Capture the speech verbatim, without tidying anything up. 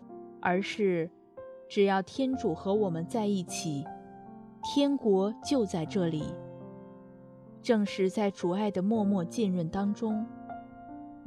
而是只要天主和我们在一起，天国就在这里。正是在主爱的默默浸润当中，